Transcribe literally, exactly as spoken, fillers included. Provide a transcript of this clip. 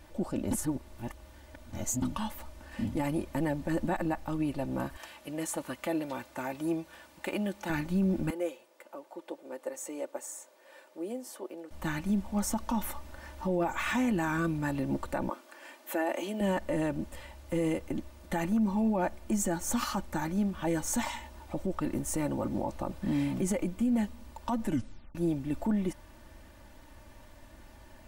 حقوق الانسان ده ثقافه. يعني انا بقلق قوي لما الناس تتكلم عن التعليم وكانه التعليم مناهج او كتب مدرسيه بس، وينسوا انه التعليم هو ثقافه، هو حاله عامه للمجتمع. فهنا التعليم هو اذا صح التعليم هيصح حقوق الانسان والمواطن. مم. اذا ادينا قدر التعليم لكل